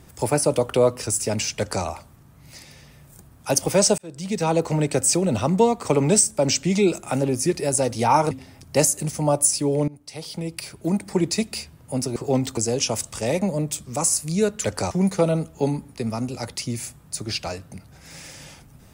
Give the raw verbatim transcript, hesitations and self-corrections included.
Professor Doktor Christian Stöcker. Als Professor für digitale Kommunikation in Hamburg, Kolumnist beim Spiegel, analysiert er seit Jahren Desinformation, Technik und Politik unsere und Gesellschaft prägen und was wir Stöcker tun können, um den Wandel aktiv zu gestalten.